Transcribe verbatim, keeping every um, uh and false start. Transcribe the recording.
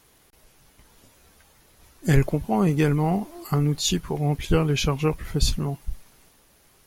Elle comprend également un outil pour remplir les chargeurs plus facilement.